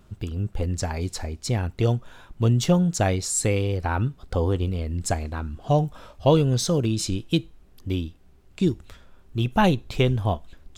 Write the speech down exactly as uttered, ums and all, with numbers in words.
平偏财财正中，文昌在西南，桃花人缘在南方。好用的数字是一、二、九。礼拜天吼，